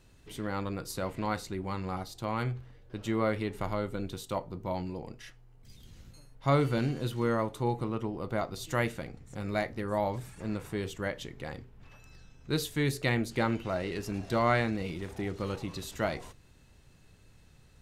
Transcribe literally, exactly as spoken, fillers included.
around on itself nicely one last time, the duo head for Hoven to stop the bomb launch. Hoven is where I'll talk a little about the strafing, and lack thereof, in the first Ratchet game. This first game's gunplay is in dire need of the ability to strafe.